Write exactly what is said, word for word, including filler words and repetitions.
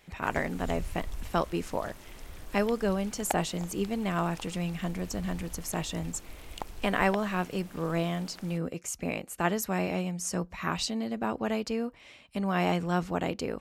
pattern that I've fe- felt before. I will go into sessions, even now after doing hundreds and hundreds of sessions, and I will have a brand new experience. That is why I am so passionate about what I do and why I love what I do.